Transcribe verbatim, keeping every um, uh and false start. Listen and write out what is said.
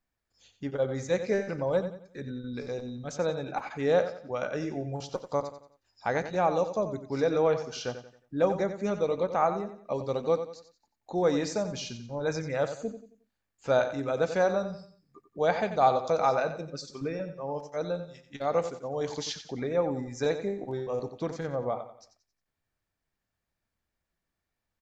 يبقى بيذاكر مواد ال- ال- مثلا الأحياء وأي ومشتقاتها، حاجات ليها علاقة بالكلية اللي هو هيخشها. لو جاب فيها درجات عالية أو درجات كويسة، مش إن هو لازم يقفل، فيبقى ده فعلا واحد على ق- على قد المسؤولية إن هو فعلا يعرف إن هو يخش الكلية ويذاكر ويبقى دكتور فيما بعد.